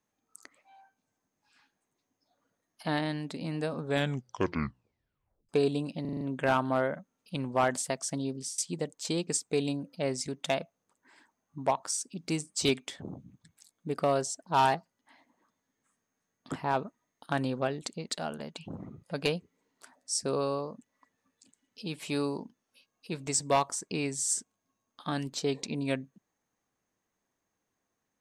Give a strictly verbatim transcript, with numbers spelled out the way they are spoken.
And in the when spelling and grammar in word section, you will see that check spelling as you type box. It is checked because I have enabled it already. Okay, so if you if this box is unchecked in your